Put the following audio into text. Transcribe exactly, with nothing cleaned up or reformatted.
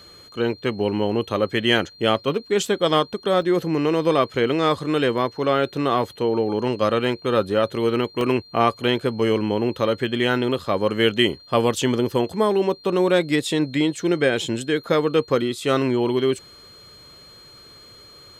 reňkde bolmagyny talap edýär. Ýatladyp geçsek Azatlyk radiosymundan ozal apreliň ahyryna Liverpool aýatyny awtologlaryň gara reňkli radiator gödenekleriniň ak reňke boýalmagynyň talap edilýändigini habar berdi. Habarçymyzyň soňky maglumatlaryna görä geçen dinç güni beşinji dekabrda polisiýanyň ýol gödäwçi